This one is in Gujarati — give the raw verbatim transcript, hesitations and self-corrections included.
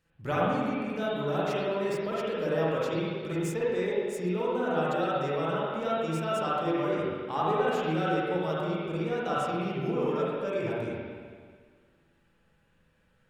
બ્રાહ્મી લિપિના મૂળાક્ષરોને સ્પષ્ટ કર્યા પછી પ્રિન્સેપે સીલોનના રાજા દેવાનામ્પિયા તીસા સાથે મળી આવેલા શિલાલેખોમાંથી પ્રિયાદાસીની મૂળ ઓળખ કરી હતી.